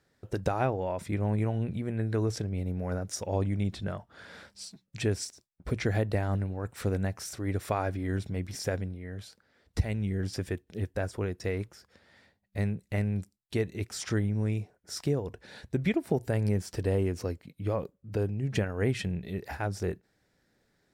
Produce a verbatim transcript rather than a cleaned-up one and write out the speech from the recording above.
the dial off. You don't, you don't even need to listen to me anymore. That's all you need to know. Just put your head down and work for the next three to five years, maybe seven years, ten years if it if that's what it takes, and and get extremely skilled. The beautiful thing is today is like y'all, the new generation, it has it